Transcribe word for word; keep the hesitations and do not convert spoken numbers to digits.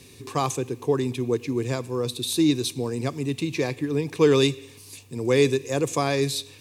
prophet according to what you would have for us to see this morning. Help me to teach accurately and clearly in a way that edifies